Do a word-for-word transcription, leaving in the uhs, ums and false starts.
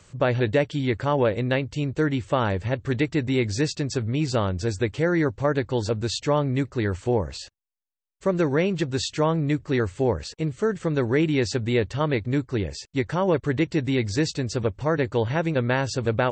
by Hideki Yukawa in nineteen thirty-five had predicted the existence of mesons as the carrier particles of the strong nuclear force. From the range of the strong nuclear force inferred from the radius of the atomic nucleus, Yukawa predicted the existence of a particle having a mass of about